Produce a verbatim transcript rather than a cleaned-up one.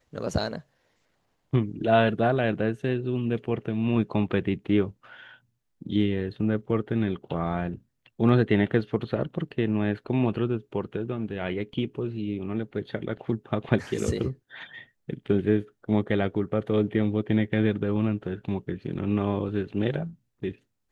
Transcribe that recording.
no pasaba nada. La verdad, la verdad, ese es un deporte muy competitivo y es un deporte en el cual uno se tiene que esforzar porque no es como otros deportes donde hay equipos y uno le puede echar la culpa a cualquier Sí, otro. Entonces, como que la culpa todo el tiempo tiene que ser de uno, entonces como que si uno no se esmera, pues